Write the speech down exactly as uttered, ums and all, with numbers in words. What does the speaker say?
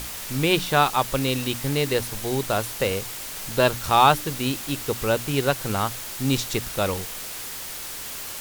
म्हेशा अपने लिखने दे सबूत आस्तै दरखास्त दी इक प्रति रक्खना निश्चत करो।